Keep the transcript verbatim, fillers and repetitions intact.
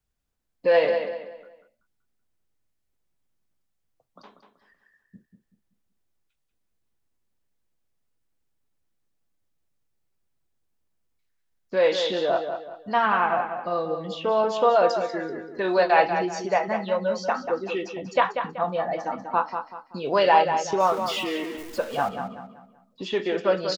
对，对，是的。那呃，我们说说了，就是对未来这些期待。那你有没有想过，就是从家庭方面来讲的话，你未来你希望你是怎么样的？就是比如说你